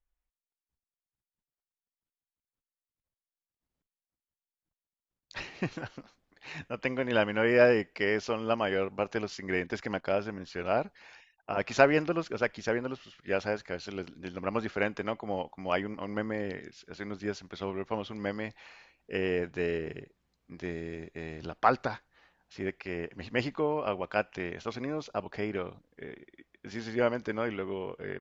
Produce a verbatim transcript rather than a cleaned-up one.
No tengo ni la menor idea de qué son la mayor parte de los ingredientes que me acabas de mencionar. Ah, quizá viéndolos, o sea, quizá viéndolos, pues ya sabes que a veces les, les nombramos diferente, ¿no? Como, como hay un, un meme, hace unos días empezó a volver famoso un meme eh, de, de eh, la palta, así de que Mex- México, aguacate, Estados Unidos, avocado, eh, así sucesivamente, ¿no? Y luego eh,